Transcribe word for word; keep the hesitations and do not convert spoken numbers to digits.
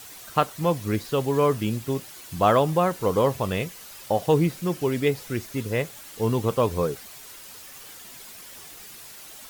হিংসাত্মক দৃশ্যবোৰৰ দিনটোত বাৰম্বাৰ প্ৰদৰ্শনে অসহিষ্ণু পৰিৱেশ সৃষ্টিতহে অনুঘটক হয়